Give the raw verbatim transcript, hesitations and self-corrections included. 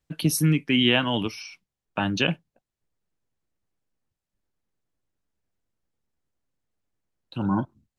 kesinlikle yiyen olur bence. Tamam.